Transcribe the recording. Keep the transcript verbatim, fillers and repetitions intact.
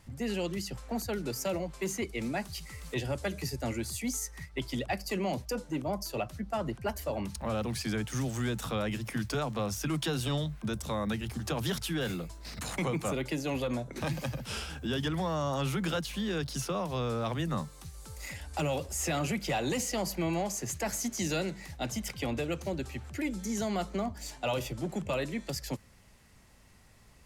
dès aujourd'hui sur console de salon, P C et Mac. Et je rappelle que c'est un jeu suisse et qu'il est actuellement en top des ventes sur la plupart des plateformes. Voilà, donc si vous avez toujours voulu être agriculteur, bah, c'est l'occasion d'être un agriculteur virtuel. Pourquoi pas. C'est l'occasion jamais. Il y a également un, un jeu gratuit qui sort, euh, Armin. Alors, c'est un jeu qui a l'essai en ce moment, c'est Star Citizen, un titre qui est en développement depuis plus de dix ans maintenant. Alors, il fait beaucoup parler de lui parce que son